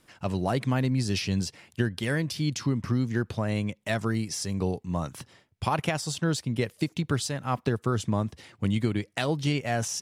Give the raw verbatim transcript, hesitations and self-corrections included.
of like-minded musicians, you're guaranteed to improve your playing every single month. Podcast listeners can get fifty percent off their first month when you go to L J S